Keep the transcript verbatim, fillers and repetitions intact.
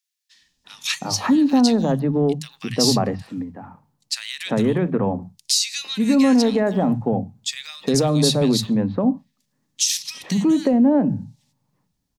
아, 환상을 환상을 가지고 가지고 있다고 있다고 말했습니다. 말했습니다. 자, 자, 예를 들어 예를 들어 지금은 지금은 회개하지 회개하지 않고 않고 죄 죄 가운데 가운데 살고 살고 있으면서 있으면서 죽을 죽을 때는 때는